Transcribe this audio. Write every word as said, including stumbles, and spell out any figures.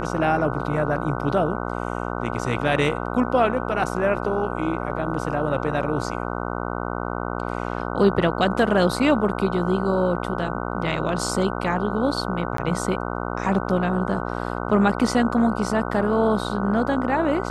siempre se le da la oportunidad al imputado de que se declare culpable para acelerar todo y a cambio se le da una pena reducida. Uy, pero ¿cuánto es reducido? Porque yo digo, chuta, ya igual seis cargos me parece harto, la verdad. Por más que sean como quizás cargos no tan graves,